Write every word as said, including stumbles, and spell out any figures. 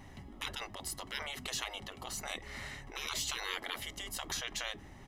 Beton pod stopami, w kieszeni tylko sny. Na ścianach graffiti, co krzyczy: